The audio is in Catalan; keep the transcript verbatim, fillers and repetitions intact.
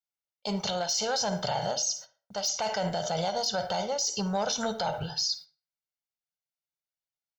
Entre les seves entrades destaquen detallades batalles i morts notables.